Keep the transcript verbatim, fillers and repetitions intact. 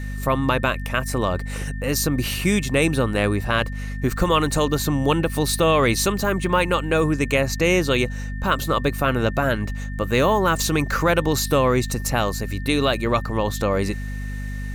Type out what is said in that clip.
from my back catalogue. There's some huge names on there we've had who've come on and told us some wonderful stories. Sometimes you might not know who the guest is, or you're perhaps not a big fan of the band, but they all have some incredible stories to tell. So if you do like your rock and roll stories,